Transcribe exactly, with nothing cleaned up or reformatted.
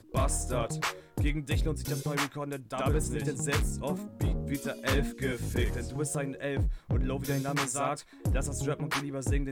Bastard. Gegen dich lohnt sich das neue Recorden, da bist nicht, denn selbst auf Beat wird der Elf gefickt. Denn du bist ein Elf und Low, wie dein Name sagt, lass das Rap und lieber singen.